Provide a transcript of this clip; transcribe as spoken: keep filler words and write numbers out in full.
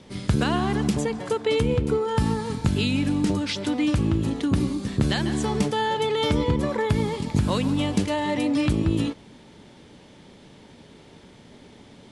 Parazzeco picua, iru studitu, danzonda veleno re, ogni carini.